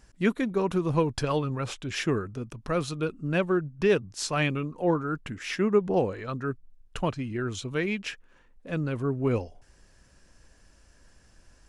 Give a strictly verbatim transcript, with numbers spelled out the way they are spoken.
You can go to the hotel and rest assured that the president never did sign an order to shoot a boy under twenty years of age, and never will.